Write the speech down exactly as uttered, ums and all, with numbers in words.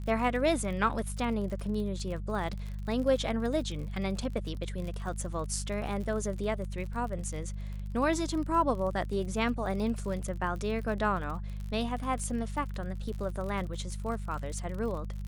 There had arisen, notwithstanding the community of blood, language, and religion, an antipathy between the Celts of Ulster and those of the other three provinces, nor is it improbable that the example and influence of Baldur Godano may have had some effect on the people of the land which his forefathers had ruled.